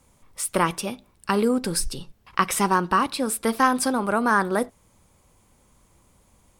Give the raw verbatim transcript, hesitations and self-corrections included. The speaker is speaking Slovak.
Strate a ľútosti. Ak sa vám páčil Stefánsonom román Let